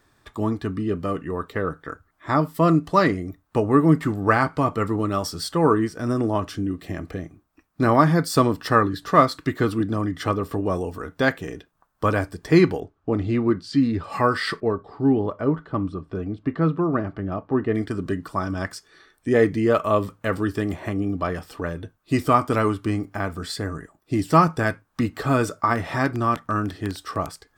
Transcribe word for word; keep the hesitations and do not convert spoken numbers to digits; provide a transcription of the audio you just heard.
going to be about your character. Have fun playing, but we're going to wrap up everyone else's stories and then launch a new campaign. Now, I had some of Charlie's trust because we'd known each other for well over a decade. But at the table, when he would see harsh or cruel outcomes of things, because we're ramping up, we're getting to the big climax, the idea of everything hanging by a thread, he thought that I was being adversarial. He thought that because I had not earned his trust.